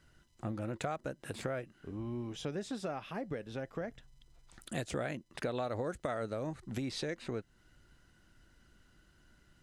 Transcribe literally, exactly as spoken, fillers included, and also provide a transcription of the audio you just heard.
I'm going to top it. That's right. Ooh, so this is a hybrid. Is that correct? That's right. It's got a lot of horsepower, though. V six with